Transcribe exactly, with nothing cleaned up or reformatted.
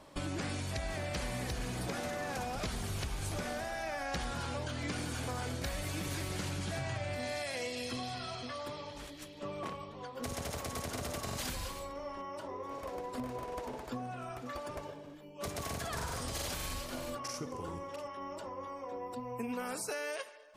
Triple. And I said